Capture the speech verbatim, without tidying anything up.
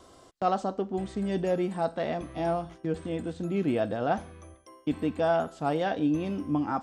Salah satu fungsinya dari H T M L H I O S-nya itu sendiri adalah ketika saya ingin mengupload